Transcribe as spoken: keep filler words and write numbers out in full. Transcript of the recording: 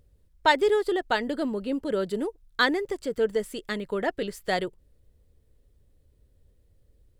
పది రోజుల పండుగ ముగింపు రోజును అనంత చతుర్దశి అని కూడా పిలుస్తారు.